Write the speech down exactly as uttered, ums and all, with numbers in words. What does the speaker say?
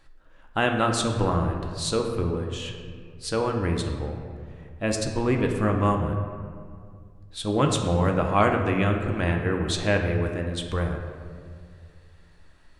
I am not so blind, so foolish, so unreasonable, as to believe it for a moment. So once more the heart of the young commander was heavy within his breast.